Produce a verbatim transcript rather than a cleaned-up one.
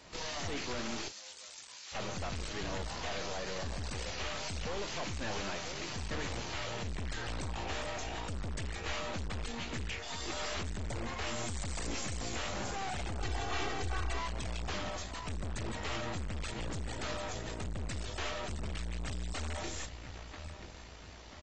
sequins, other stuff has been all scattered later on. All the props now we make, everything.